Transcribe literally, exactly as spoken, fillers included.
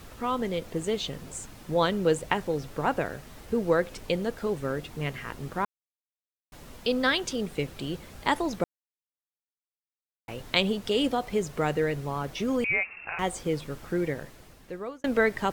prominent positions. One was Ethel's brother, who worked in the covert Manhattan Project. In nineteen fifty, Ethel's brother died, and he gave up his brother-in-law Julius as his recruiter. The Rosenberg couple